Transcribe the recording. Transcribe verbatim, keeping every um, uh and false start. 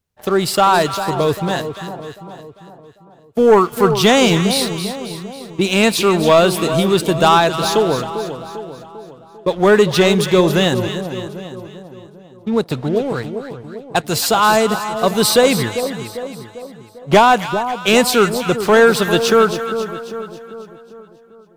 three sides for both men. For, for James, the answer was that he was to die at the sword. But where did James go then? He went to glory, at the side of the Savior. God answered the prayers of the church